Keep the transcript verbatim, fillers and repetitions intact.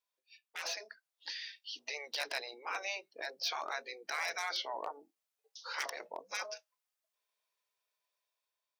passing. He didn't get any money, and so I didn't die there, so I'm happy about that.